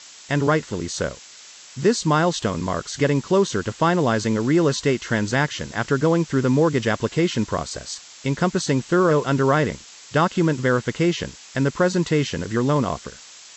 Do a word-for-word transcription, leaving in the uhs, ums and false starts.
And rightfully so. This milestone marks getting closer to finalizing a real estate transaction after going through the mortgage application process, encompassing thorough underwriting, document verification, and the presentation of your loan offer.